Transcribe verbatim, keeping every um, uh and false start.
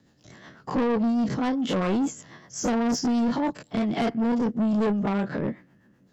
Kobe Van Joyce, Saul Sui Hock, and Edmund William Barker.